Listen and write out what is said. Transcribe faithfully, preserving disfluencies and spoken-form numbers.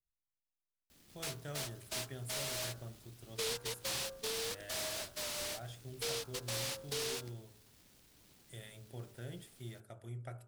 Pô, então, eu fiquei pensando até quando tu trouxe a questão. É, eu acho que um fator muito é, importante que acabou impactando